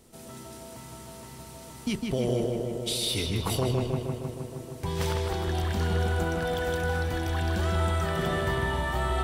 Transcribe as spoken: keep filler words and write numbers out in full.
一波闲空。